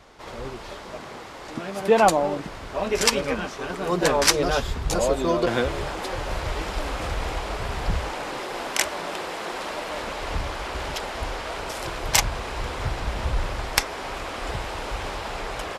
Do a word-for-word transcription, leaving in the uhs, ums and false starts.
Stjenama ovdje. A ondje drugi je naš, ne znam. Onda je naš. Naša su ovdje.